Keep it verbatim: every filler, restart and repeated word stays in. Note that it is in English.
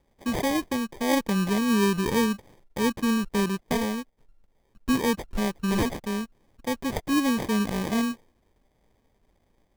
He served in clerk on January the eighth, eighteen thirty-four. B H Park Minister, Doctor Stevenson, L M